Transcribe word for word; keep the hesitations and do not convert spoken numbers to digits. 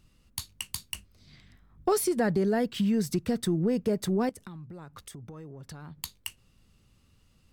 Osi that they like use the kettle wey get white and black to boil water.